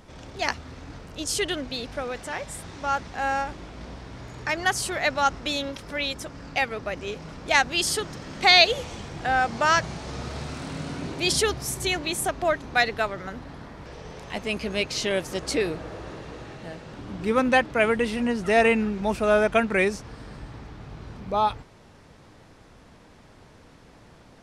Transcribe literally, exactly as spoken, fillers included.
yeah, it shouldn't be privatized, but uh, I'm not sure about being free to everybody. Yeah, we should pay, uh, but we should still be supported by the government. I think a mixture of the two. Yeah. Given that privatization is there in most of the other countries, but